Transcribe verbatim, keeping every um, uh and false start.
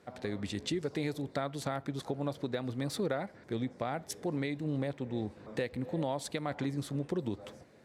rápida e objetiva tem resultados rápidos, como nós pudemos mensurar pelo I P A R D S por meio de um método técnico nosso que é matriz insumo-produto.